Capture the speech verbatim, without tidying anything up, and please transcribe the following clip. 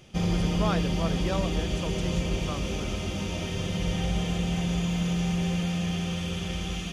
It was a cry that brought a yell of exultation from the crowd.